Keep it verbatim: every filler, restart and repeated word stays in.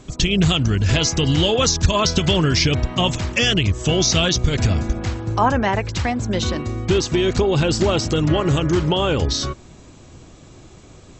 fifteen hundred has the lowest cost of ownership of any full-size pickup. Automatic transmission. This vehicle has less than one hundred miles.